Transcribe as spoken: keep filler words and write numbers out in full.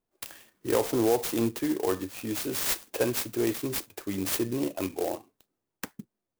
He often walks into or diffuses tense situations between Sidney and Vaughn.